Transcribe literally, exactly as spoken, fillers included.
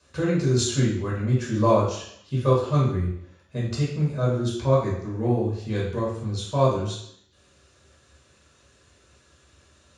Turning to the street where Dmitri lodged, he felt hungry, and taking out of his pocket the roll he had brought from his father's,